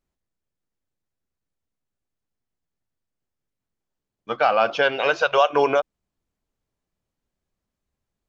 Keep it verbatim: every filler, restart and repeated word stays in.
với cả là Trent Alexander-Arnold nữa.